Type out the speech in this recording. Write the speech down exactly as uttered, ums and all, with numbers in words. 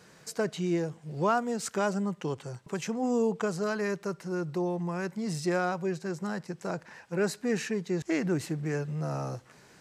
В статье вами сказано то-то. Почему вы указали этот дом? Это нельзя, вы же знаете так. Распишитесь. И иду себе на